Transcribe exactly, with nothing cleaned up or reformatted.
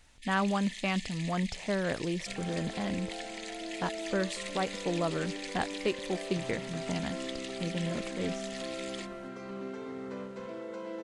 Now one phantom, one terror at least was at an end. That first rightful lover, that fateful figure had vanished, leaving no trace.